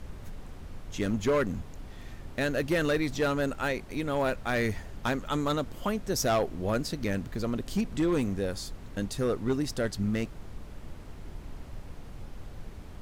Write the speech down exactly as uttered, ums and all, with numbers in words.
Jim Jordan. And again, ladies and gentlemen, I, you know what, I, I'm, I'm going to point this out once again because I'm going to keep doing this until it really starts making